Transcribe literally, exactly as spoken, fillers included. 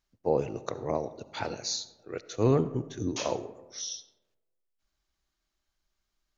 The boy looked around the palace and returned in two hours.